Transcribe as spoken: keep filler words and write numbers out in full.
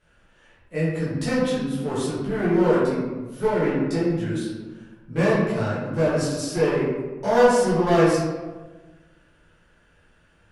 and contentions for superiority very dangerous. Mankind, that is to say, all civilized